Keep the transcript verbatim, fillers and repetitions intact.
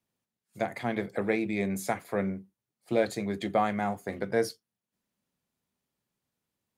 that kind of Arabian saffron flirting with Dubai mouthing, but there's